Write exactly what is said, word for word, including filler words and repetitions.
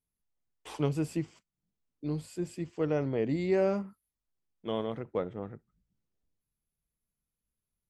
No sé si, f- no sé si fue la Almería. No, no recuerdo, no recuerdo.